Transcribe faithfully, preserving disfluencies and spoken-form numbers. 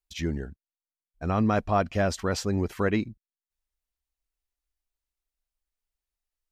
Junior And on my podcast, Wrestling with Freddie,